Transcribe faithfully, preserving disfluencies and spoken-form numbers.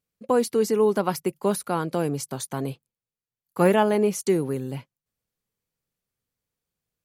poistuisi luultavasti koskaan toimistostani. Koiralleni Stewille.